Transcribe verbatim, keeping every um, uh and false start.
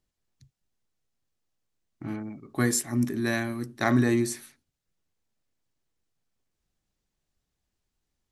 آه كويس الحمد لله. وانت عامل ايه يا يوسف؟